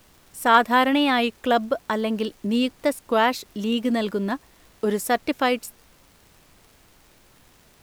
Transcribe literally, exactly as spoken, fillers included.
സാധാരണയായി ക്ലബ് അല്ലെങ്കിൽ നിയുക്ത സ്ക്വാഷ് ലീഗ് നൽകുന്ന ഒരു സർട്ടിഫൈഡ്